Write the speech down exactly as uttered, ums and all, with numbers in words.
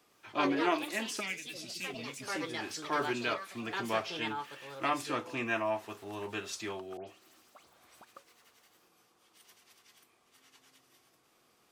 Um, and on the inside of this assembly, you can see that it's carboned up from the combustion. And I'm just going to clean that off with a little bit of steel wool.